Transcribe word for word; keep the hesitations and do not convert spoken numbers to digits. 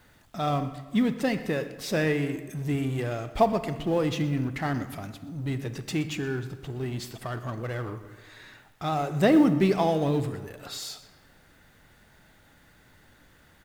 Um, you would think that, say, the uh, public employees union retirement funds, be that the teachers, the police, the fire department, whatever, uh, they would be all over this.